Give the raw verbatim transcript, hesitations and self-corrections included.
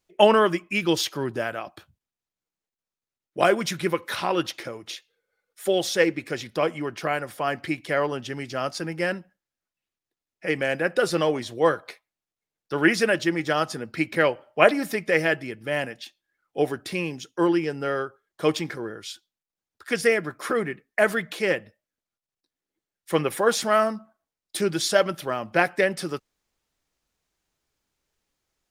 owner of the Eagles screwed that up. Why would you give a college coach full say because you thought you were trying to find Pete Carroll and Jimmy Johnson again? Hey, man, that doesn't always work. The reason that Jimmy Johnson and Pete Carroll, why do you think they had the advantage over teams early in their coaching careers? Because they had recruited every kid from the first round to the seventh round, back then to the